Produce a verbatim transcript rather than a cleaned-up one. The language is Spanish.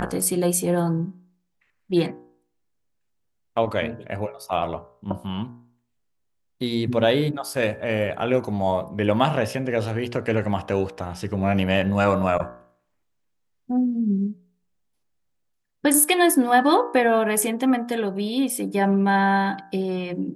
parte sí la hicieron bien. Ok, es bueno saberlo. Ujú. Y por ahí, no sé, eh, algo como de lo más reciente que hayas visto, ¿qué es lo que más te gusta? Así como un anime nuevo, nuevo. Mm. Pues es que no es nuevo, pero recientemente lo vi y se llama eh,